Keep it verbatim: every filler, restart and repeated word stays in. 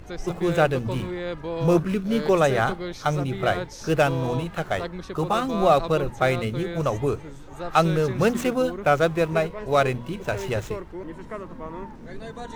दुखु जादों दि मोब्लिबनि गलाया आंनिफ्राय गोदान न'नि थाखाय गोबां मुवाफोर बायनायनि उनावबो आंनो मोनसेबो दाजाबदेरनाय वारेन्टि जासियासै।